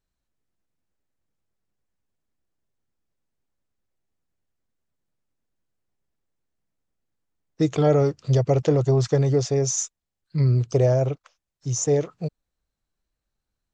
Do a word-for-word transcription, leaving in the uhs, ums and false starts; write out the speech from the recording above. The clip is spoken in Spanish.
Sí, claro, y aparte lo que buscan ellos es mm, crear y ser